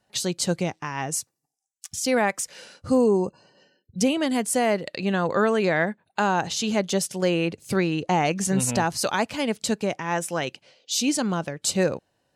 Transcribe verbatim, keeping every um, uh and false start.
actually took it as Syrax, who Daemon had said, you know, earlier, uh, she had just laid three eggs and mm-hmm. stuff. So I kind of took it as like, she's a mother too.